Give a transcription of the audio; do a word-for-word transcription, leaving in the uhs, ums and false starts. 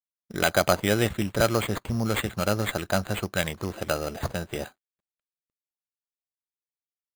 La capacidad de filtrar los estímulos ignorados alcanza su plenitud en la adolescencia.